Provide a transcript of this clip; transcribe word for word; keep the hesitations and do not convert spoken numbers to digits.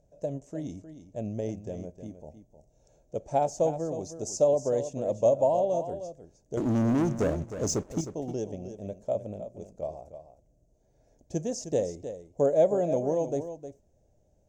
them free and made them a people. The Passover was the celebration above all others that renewed them as a people living in a covenant with God. To this day, wherever in the world they